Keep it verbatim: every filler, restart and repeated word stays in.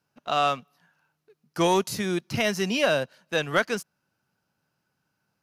um, go to Tanzania, then reconcile